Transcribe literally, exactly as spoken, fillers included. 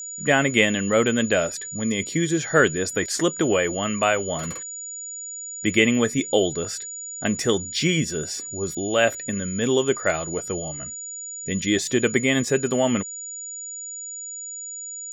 down again and wrote in the dust. When the accusers heard this, they slipped away one by one, beginning with the oldest, until Jesus was left in the middle of the crowd with the woman. Then Jesus stood up again and said to the woman,